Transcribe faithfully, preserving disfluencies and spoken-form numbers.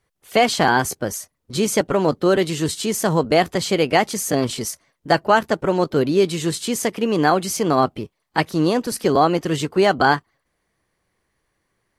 Fecha aspas, disse a promotora de justiça Roberta Xeregati Sanches, da quarta Promotoria de Justiça Criminal de Sinop, a quinhentos quilômetros de Cuiabá,